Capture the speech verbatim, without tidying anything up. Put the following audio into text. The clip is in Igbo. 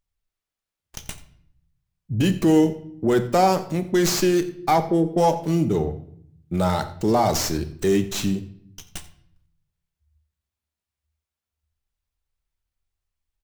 Biko weta mkpịsị akwụkwọ ndụ na klaasị echi.